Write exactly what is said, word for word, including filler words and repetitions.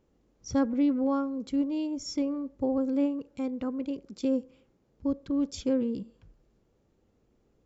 Sabri Buang, Junie Sng Poh Leng and Dominic J Puthucheary.